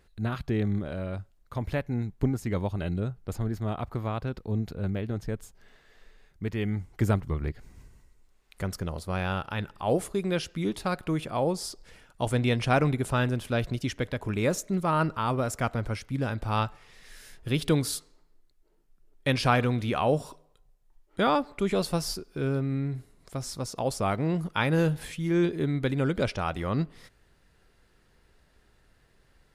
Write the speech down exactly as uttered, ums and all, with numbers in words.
nach dem äh, kompletten Bundesliga-Wochenende. Das haben wir diesmal abgewartet und äh, melden uns jetzt mit dem Gesamtüberblick. Ganz genau. Es war ja ein aufregender Spieltag durchaus, auch wenn die Entscheidungen, die gefallen sind, vielleicht nicht die spektakulärsten waren, aber es gab ein paar Spiele, ein paar Richtungsentscheidungen, die auch ja durchaus was, ähm, was, was aussagen. Eine fiel im Berliner Olympiastadion.